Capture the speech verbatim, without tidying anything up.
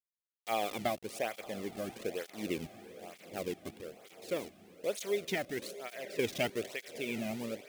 uh, about the Sabbath in regards to their eating, uh, how they prepare. So let's read chapter uh, Exodus chapter sixteen. I'm going to